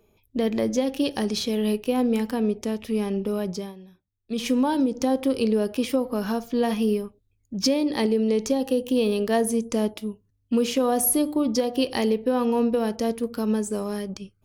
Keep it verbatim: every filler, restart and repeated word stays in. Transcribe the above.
Dada Jackie alisherehekea miaka mitatu ya ndoa jana. Mishumaa mitatu iliwakishwa kwa hafla hiyo. Jane alimletea keki yenye ngazi tatu. Mwisho wa siku Jackie alipewa ng'ombe watatu kama zawadi.